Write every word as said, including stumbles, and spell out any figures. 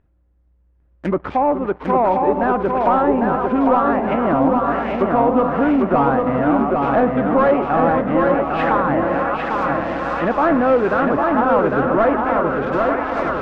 And because of the cross, it now defines who I am, because of whose I am, as the great I am, child. And if I know that I'm a child of the great,